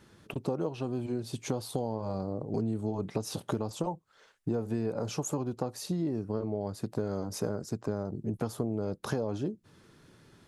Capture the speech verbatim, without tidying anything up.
Tout à l'heure, j'avais vu une situation euh, au niveau de la circulation. Il y avait un chauffeur de taxi, et vraiment, c'était un- c'est un- c'était un- une personne euh, très âgée.